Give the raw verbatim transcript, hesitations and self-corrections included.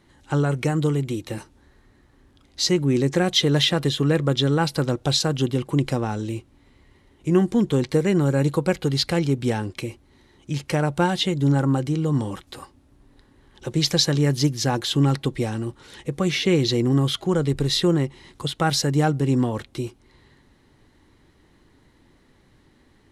allargando le dita. Segui le tracce lasciate sull'erba giallastra dal passaggio di alcuni cavalli. In un punto il terreno era ricoperto di scaglie bianche, il carapace di un armadillo morto. La pista salì a zig-zag su un altopiano e poi scese in una oscura depressione cosparsa di alberi morti.